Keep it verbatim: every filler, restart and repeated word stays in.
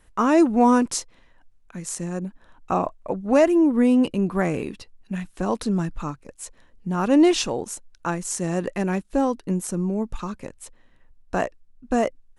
I want, I said, a, a wedding ring engraved, and I felt in my pockets. Not initials, I said, and I felt in some more pockets. But, but,